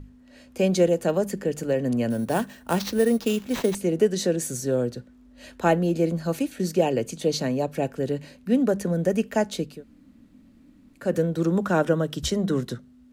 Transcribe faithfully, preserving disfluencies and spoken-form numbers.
Tencere tava tıkırtılarının yanında aşçıların keyifli sesleri de dışarı sızıyordu. Palmiyelerin hafif rüzgarla titreşen yaprakları gün batımında dikkat çekiyor. Kadın durumu kavramak için durdu.